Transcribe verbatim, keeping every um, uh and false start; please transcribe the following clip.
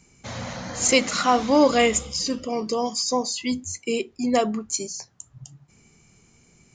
Ces travaux restent cependant sans suite et inaboutis.